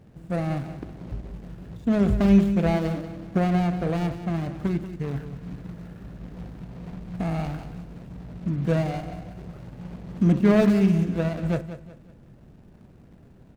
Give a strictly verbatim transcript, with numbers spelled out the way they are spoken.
Uh, some of the things that I brought out the last time I preached here. Uh, the majority, the, the